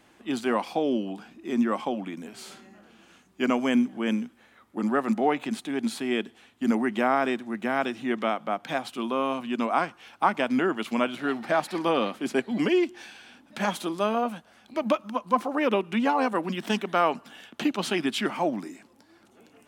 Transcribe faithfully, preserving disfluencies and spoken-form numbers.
Is there a hole in your holiness? You know, when when when Reverend Boykin stood and said, you know, we're guided, we're guided here by, by Pastor Love, you know, I, I got nervous when I just heard Pastor Love. He said, who, me? Pastor Love? But, but but but for real though, do y'all ever, when you think about, people say that you're holy,